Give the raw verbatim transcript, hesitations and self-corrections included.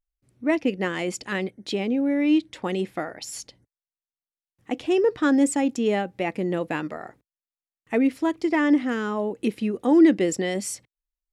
recognized on January twenty-first. I came upon this idea back in November. I reflected on how, if you own a business,